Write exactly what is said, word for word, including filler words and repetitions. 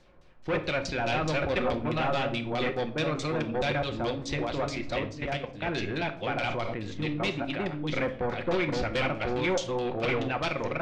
Fue trasladado por la unidad igual de bomberos voluntarios a un centro asistencial local para su atención médica, reportó Isabel Raposo o el Navarro.